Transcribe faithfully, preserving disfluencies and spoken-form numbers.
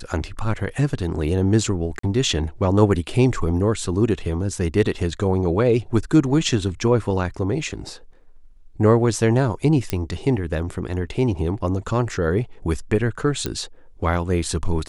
Antipater evidently in a miserable condition, while nobody came to him nor saluted him as they did at his going away, with good wishes of joyful acclamations. Nor was there now anything to hinder them from entertaining him, on the contrary, with bitter curses, while they supposed